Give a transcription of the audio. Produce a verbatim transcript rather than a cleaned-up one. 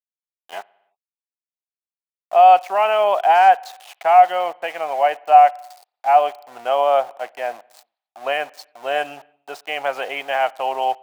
Yeah. Uh, Toronto at Chicago, taking on the White Sox. Alex Manoah against Lance Lynn. This game has an eight and a half total.